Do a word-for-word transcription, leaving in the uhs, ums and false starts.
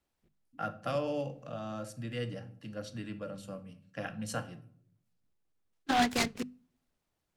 Atau eh, sendiri aja, tinggal sendiri bareng suami, kayak misah gitu? Oh, hati-hati.